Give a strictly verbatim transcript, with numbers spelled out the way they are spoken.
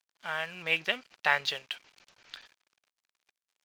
and make them tangent.